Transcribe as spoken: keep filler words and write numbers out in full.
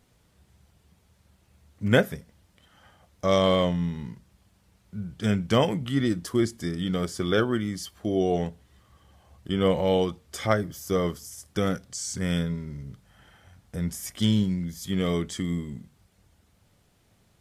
Nothing. Um, and don't get it twisted. You know, celebrities pull, you know, all types of stunts and and schemes, you know, to